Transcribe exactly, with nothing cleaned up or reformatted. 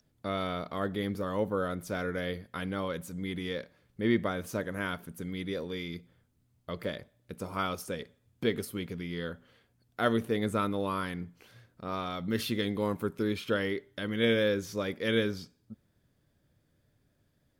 uh, our games are over on Saturday, I know it's immediate. Maybe by the second half, it's immediately, okay, it's Ohio State. Biggest week of the year. Everything is on the line. Uh, Michigan going for three straight. I mean, it is like, it is